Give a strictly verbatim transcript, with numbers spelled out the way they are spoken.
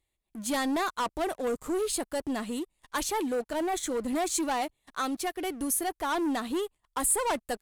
ज्यांना आपण ओळखूही शकत नाही अशा लोकांना शोधण्याशिवाय आमच्याकडे दुसरं काम नाही असं वाटतं का?